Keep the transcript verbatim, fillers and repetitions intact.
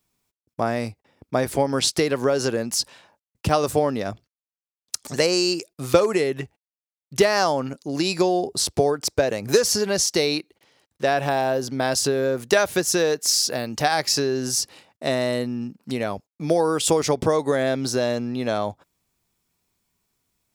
my my former state of residence, California, they voted down legal sports betting. This is in a state that has massive deficits and taxes and, you know, more social programs than, you know,